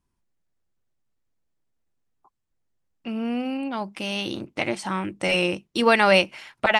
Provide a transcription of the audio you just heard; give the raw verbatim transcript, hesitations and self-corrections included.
Mm, ok, interesante. Y bueno, ve, para